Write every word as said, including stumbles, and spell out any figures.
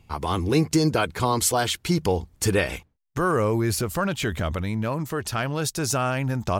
Hop on linkedin.com slash people today. Burrow is a furniture company known for timeless design and thoughtful